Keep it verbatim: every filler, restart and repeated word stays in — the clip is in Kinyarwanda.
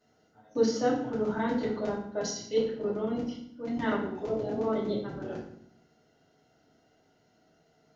Gusa ku ruhande rwa Pacifique Burundi we ntabwo yabonye amanota